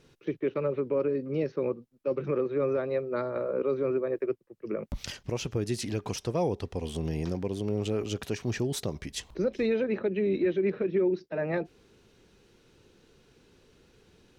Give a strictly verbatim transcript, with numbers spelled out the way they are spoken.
przyspieszone wybory nie są dobrym rozwiązaniem na rozwiązywanie tego typu problemu. Proszę powiedzieć, ile kosztowało to porozumienie, no bo rozumiem, że, że ktoś musiał ustąpić. To znaczy, jeżeli chodzi, jeżeli chodzi o ustalenia,